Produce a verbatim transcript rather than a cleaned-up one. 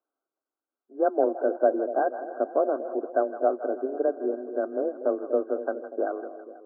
Hi ha moltes varietats que poden portar uns altres ingredients a més dels dos essencials.